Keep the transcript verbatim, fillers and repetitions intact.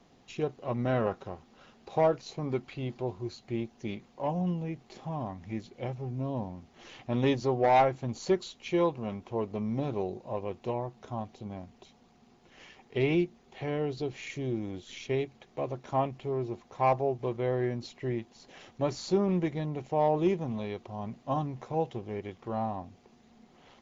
America parts from the people who speak the only tongue he's ever known, and leads a wife and six children toward the middle of a dark continent. Eight pairs of shoes, shaped by the contours of cobbled Bavarian streets, must soon begin to fall evenly upon uncultivated ground.